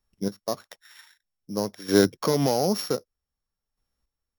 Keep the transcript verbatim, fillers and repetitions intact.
Spark. Donc, je commence.